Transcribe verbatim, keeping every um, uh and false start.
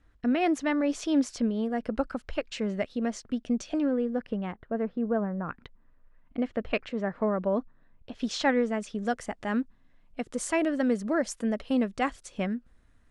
A man's memory seems to me like a book of pictures that he must be continually looking at, whether he will or not. And if the pictures are horrible, if he shudders as he looks at them, if the sight of them is worse than the pain of death to him,